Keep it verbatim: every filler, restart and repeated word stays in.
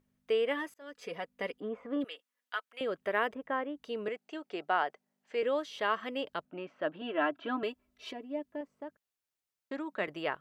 तेरह सौ छिहत्तर ईस्वी में अपने उत्तराधिकारी की मृत्यु के बाद फिरोज शाह ने अपने सभी राज्यों में शरिया का सख्त शुरू कर दिया।